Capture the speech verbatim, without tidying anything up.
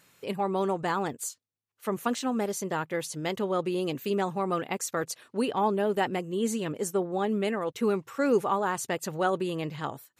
in hormonal balance. From functional medicine doctors to mental well-being and female hormone experts, we all know that magnesium is the one mineral to improve all aspects of well-being and health.